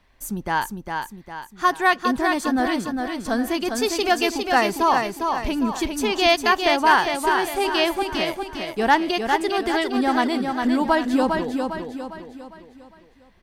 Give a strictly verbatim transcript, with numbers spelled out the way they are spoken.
하드락 인터내셔널은 전 세계 칠십여 개 국가에서 백육십칠 개의 카페와 이십삼 개의 호텔, 열한 개 카지노 등을 운영하는 글로벌 기업으로